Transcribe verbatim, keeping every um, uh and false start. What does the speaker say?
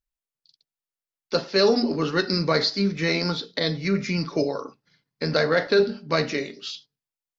The film was written by Steve James and Eugene Corr, and directed by James.